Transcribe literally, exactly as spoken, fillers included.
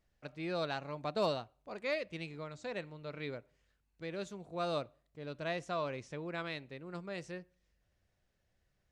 partido la rompa toda. Porque tiene que conocer el mundo River. Pero es un jugador que lo traes ahora y seguramente en unos meses